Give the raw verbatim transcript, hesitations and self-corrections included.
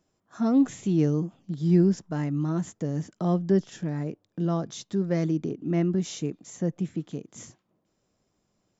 Hung seal used by masters of the trade lodged to validate membership certificates.